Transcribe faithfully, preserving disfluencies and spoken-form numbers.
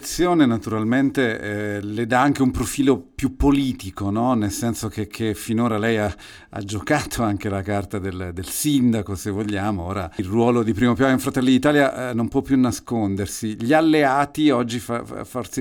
Naturalmente eh, le dà anche un profilo più politico, no? Nel senso che, che finora lei ha, ha giocato anche la carta del, del sindaco, se vogliamo. Ora il ruolo di primo piano in Fratelli d'Italia eh, non può più nascondersi. Gli alleati oggi fa, Forza